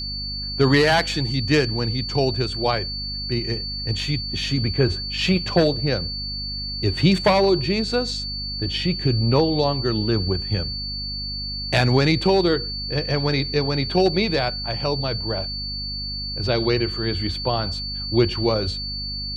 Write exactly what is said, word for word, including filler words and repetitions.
The reaction he did when he told his wife, and she, she because she told him, if he followed Jesus, that she could no longer live with him. And when he told her, and when he and when he told me that, I held my breath as I waited for his response, which was,